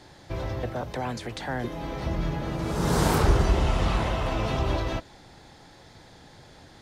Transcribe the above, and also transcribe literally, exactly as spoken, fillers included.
About Thrawn's return.